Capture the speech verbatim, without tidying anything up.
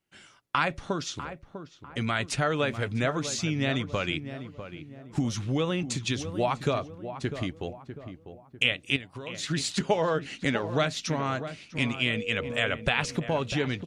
I personally, I personally, in my entire life, have never seen anybody who's willing to just walk up to people, and in a grocery store, in a restaurant, in in, in a, at a basketball gym, and